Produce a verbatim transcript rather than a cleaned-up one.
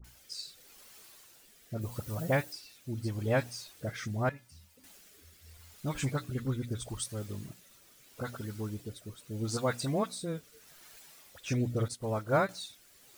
одухотворять, удивлять, кошмарить. Ну, в общем, как в любой вид искусства, я думаю. Как в любой вид искусства. Вызывать эмоции, к чему-то располагать,